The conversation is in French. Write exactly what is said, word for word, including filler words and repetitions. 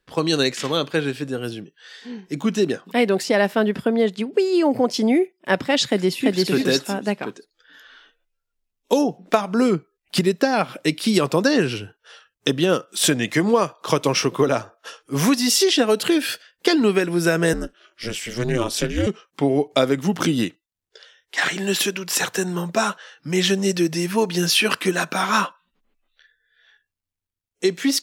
premier d'Alexandrin, après j'ai fait des résumés. Écoutez bien. Ah, et donc si à la fin du premier je dis oui, on continue, après je serai déçu. Parce déçu peut-être, sera... D'accord. Peut-être. Oh, parbleu, qu'il est tard, et qui entendais-je ? Eh bien, ce n'est que moi, crotte en chocolat. Vous ici, chère Truffe, quelle nouvelle vous amène ? Je suis venu en ce lieu pour avec vous prier. Car il ne se doute certainement pas, mais je n'ai de dévot bien sûr que l'apparat. Et puisque